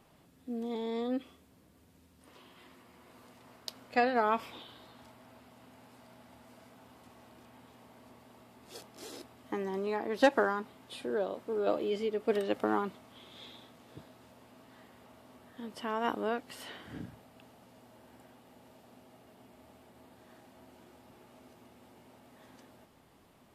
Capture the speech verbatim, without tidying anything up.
And then cut it off. And then you got your zipper on. It's real, real easy to put a zipper on. That's how that looks.